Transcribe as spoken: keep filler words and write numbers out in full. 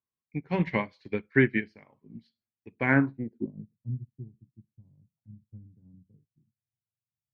In contrast to their previous albums, the band utilised undistorted guitars and toned-down vocals.